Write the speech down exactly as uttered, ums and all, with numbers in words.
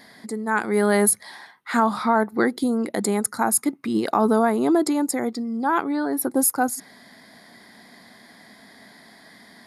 I did not realize how hardworking a dance class could be. Although I am a dancer, I did not realize that this class